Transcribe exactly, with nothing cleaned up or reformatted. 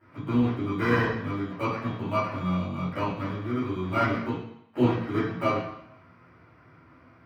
потрудно ще даде резултатната информация на акаунт менеджера, за да знаем защо този човек оказва